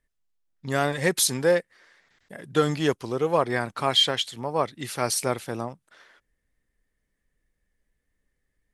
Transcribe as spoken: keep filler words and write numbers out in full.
Yani hepsinde yani döngü yapıları var. Yani karşılaştırma var. If else'ler falan.